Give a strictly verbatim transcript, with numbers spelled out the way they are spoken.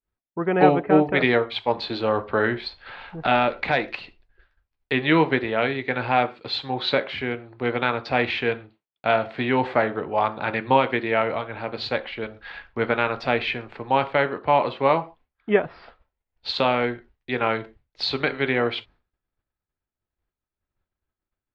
we're going to have all, a contest. All video responses are approved. Uh, Cake, in your video, you're going to have a small section with an annotation uh, for your favourite one, and in my video, I'm going to have a section with an annotation for my favourite part as well. Yes. So, you know, submit video responses.